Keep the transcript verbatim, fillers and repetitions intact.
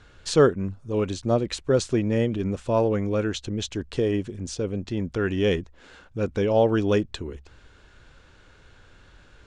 certain, though it is not expressly named in the following letters to Mister Cave in seventeen thirty-eight, that they all relate to it.